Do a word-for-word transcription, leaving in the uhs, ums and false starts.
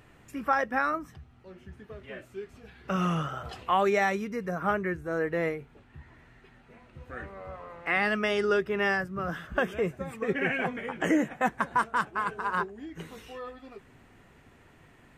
sixty-five pounds? Oh, sixty-five point six? Yeah. Uh, oh, yeah, you did the hundreds the other day. Right. Anime looking ass motherfucker. Next time,